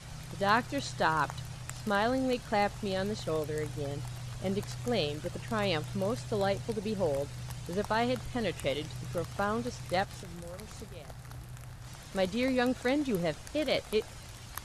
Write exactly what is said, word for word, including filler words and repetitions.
The doctor stopped, smilingly clapped me on the shoulder again, and exclaimed with a triumph most delightful to behold, as if I had penetrated to the profoundest depths of mortal sagacity, "My dear young friend, you have hit it! It